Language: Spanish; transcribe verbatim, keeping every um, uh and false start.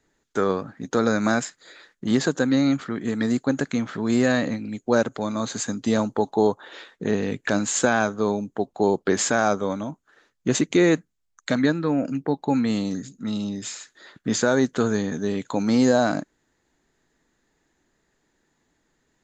todo, y todo lo demás. Y eso también influ- eh, me di cuenta que influía en mi cuerpo, ¿no? Se sentía un poco eh, cansado, un poco pesado, ¿no? Y así que cambiando un poco mis, mis, mis hábitos de, de comida,